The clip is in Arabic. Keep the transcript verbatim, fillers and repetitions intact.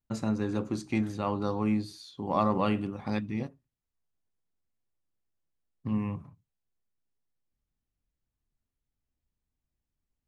مثلا زي ذا فويس كيدز او ذا فويس وارب ايدل والحاجات ديت. مم.